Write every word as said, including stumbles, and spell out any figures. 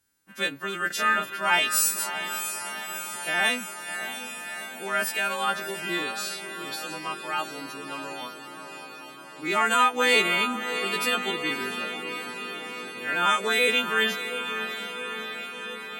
open for the return of Christ. Okay? Or eschatological views. Those are some of my problems with number one. We are not waiting for the temple to be rebuilt. We are not waiting for his